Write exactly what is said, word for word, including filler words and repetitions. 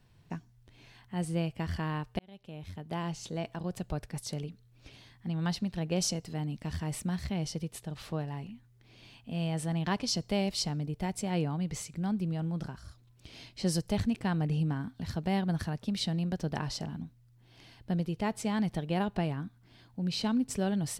אז ככה פרק חדש לערוץ הפודקאסט שלי. אני ממש מתרגשת ואני ככה אשמח שתצטרפו אליי. אז אני רק אשתף שהמדיטציה היום היא בסגנון דמיון מודרך, שזו טכניקה מדהימה לחבר בין חלקים שונים בתודעה שלנו. במדיטציה נתרגל הרפאיה, ומשם נצלול לנושא